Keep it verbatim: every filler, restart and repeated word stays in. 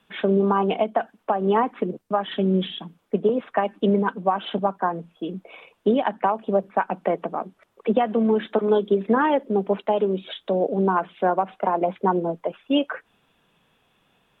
Ваше внимание, это понять ваша ниша, где искать именно ваши вакансии и отталкиваться от этого. Я думаю, что многие знают, но повторюсь, что у нас в Австралии основной это сик,